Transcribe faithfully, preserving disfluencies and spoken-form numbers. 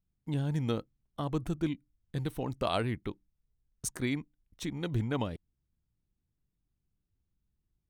ഞാൻ ഇന്ന് അബദ്ധത്തിൽ എന്റെ ഫോൺ താഴെ ഇട്ടു. സ്ക്രീൻ ഛിന്നഭിന്നമായി.